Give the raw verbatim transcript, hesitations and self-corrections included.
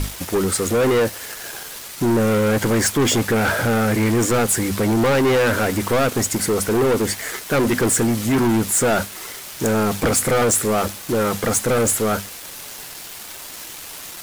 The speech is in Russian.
полю сознания, этого источника реализации, понимания, адекватности, всего остального. То есть там, где консолидируется пространство, пространство